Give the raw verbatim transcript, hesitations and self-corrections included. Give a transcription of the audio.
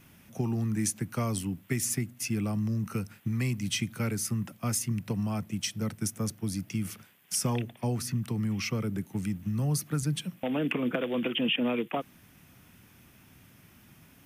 acolo unde este cazul, pe secție, la muncă, medicii care sunt asimptomatici, dar testați pozitiv sau au simptome ușoare de covid nouăsprezece? În momentul în care vom trece în scenariul patru,